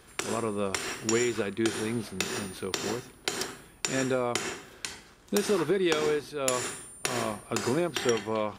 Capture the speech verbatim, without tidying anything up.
a lot of the ways I do things and, and so forth. And uh, this little video is uh, uh, a glimpse of uh,